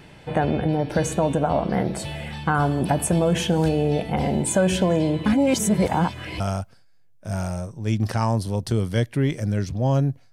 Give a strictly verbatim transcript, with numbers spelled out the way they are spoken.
them in their personal development. Um, that's emotionally and socially. Uh, uh, leading Collinsville to a victory, and there's one